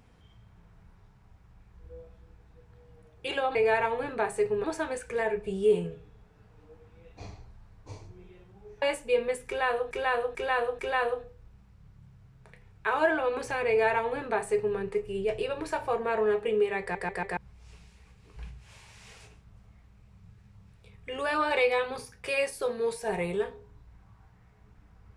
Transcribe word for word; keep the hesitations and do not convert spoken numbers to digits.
Y lo vamos a agregar a un envase. Vamos a mezclar bien. Es bien mezclado, clado, clado, clado. Ahora lo vamos a agregar a un envase con mantequilla y vamos a formar una primera capa. Luego agregamos queso mozzarella.